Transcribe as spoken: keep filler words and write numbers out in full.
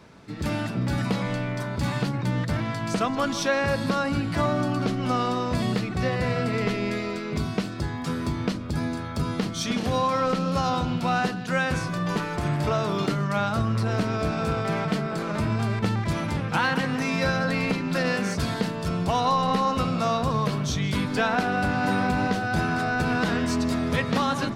Someone shared my cold and lonely day. She wore a long white dress that flowed around her, and in the early mist, all alone she danced. It was a